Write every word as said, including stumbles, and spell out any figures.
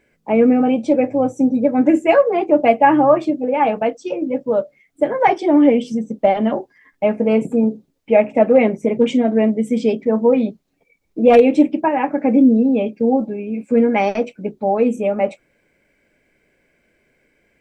Aí o meu marido chegou e falou assim, o que que aconteceu, né? Teu pé tá roxo. Eu falei, ah, eu bati. Ele falou, você não vai tirar um raio-x desse pé, não? Aí eu falei assim, pior que tá doendo. Se ele continuar doendo desse jeito, eu vou ir. E aí eu tive que parar com a academia e tudo. E fui no médico depois. E aí o médico